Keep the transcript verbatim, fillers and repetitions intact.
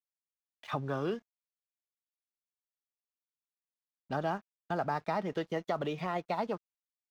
Hồng ngữ. Đó, đó, nó là ba cái thì tôi sẽ cho bà đi hai cái cho